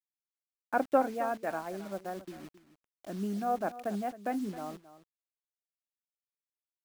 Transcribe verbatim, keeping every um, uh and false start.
Ar doriad yr Ail Ryfel Byd, ymunodd â'r llynges brenhinol